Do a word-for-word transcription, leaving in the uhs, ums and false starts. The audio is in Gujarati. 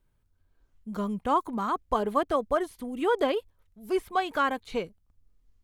ગંગટોકમાં પર્વતો પર સૂર્યોદય વિસ્મયકારક છે.